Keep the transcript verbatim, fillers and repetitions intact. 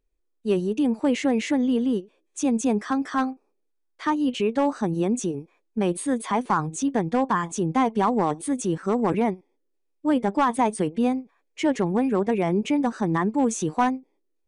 也一定会顺顺利利、健健康康。他一直都很严谨，每次采访基本都把仅代表我自己和我认为的挂在嘴边，这种温柔的人真的很难不喜欢。